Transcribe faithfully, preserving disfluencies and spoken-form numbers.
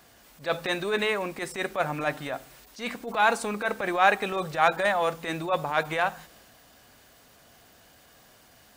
जब तेंदुए ने उनके सिर पर हमला किया। चीख पुकार सुनकर परिवार के लोग जाग गए और तेंदुआ भाग गया।